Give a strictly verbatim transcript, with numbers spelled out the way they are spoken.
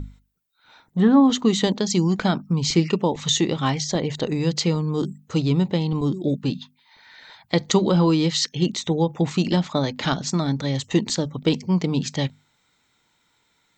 Hvidovre skulle i søndags i udkampen i Silkeborg forsøge at rejse sig efter øretæven mod, på hjemmebane mod O B. At to af H I F's helt store profiler, Frederik Carlsen og Andreas Pynt, sad på bænken det meste af